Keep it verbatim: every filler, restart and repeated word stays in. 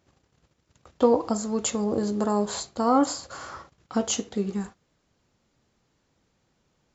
кто озвучивал из brawl stars а четыре